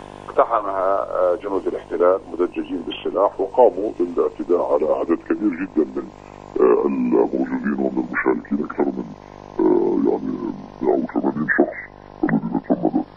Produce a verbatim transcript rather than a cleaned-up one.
اقتحمها جنود الاحتلال مدججين بالسلاح وقاموا بالاعتداء على عدد كبير جدا من الموجودين ومن المشاركين، اكثر من يعني ثمانين شخص الذين تم